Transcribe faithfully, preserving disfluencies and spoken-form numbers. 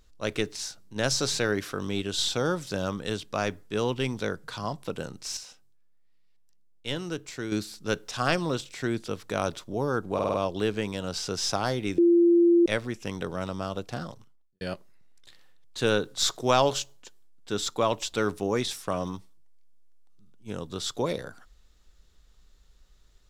like it's necessary for me to serve them is by building their confidence in the truth, the timeless truth of God's word, while living in a society that everything to run them out of town. Yeah. To squelch, to squelch their voice from, you know, the square.